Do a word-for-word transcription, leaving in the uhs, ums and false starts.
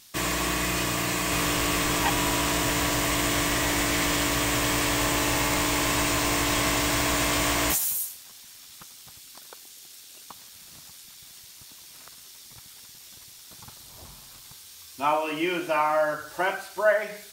Now we'll use our prep spray